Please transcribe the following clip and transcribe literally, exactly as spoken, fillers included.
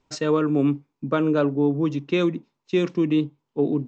sewal mum bangal gobuji kewɗi certuɗi o uddi